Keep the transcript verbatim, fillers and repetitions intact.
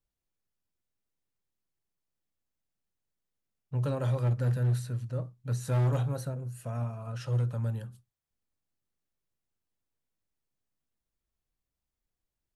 ممكن اروح الغردقة تاني الصيف ده، بس هروح مثلا في ع- شهر تمانية.